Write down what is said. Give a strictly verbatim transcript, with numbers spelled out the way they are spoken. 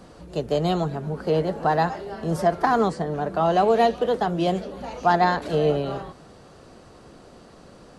que tenemos las mujeres para insertarnos en el mercado laboral, pero también para... Eh,